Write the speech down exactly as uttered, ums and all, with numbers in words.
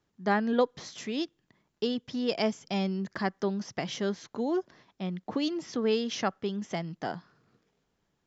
Dunlop Street, A P S N Katong Special School and Queensway Shopping Centre.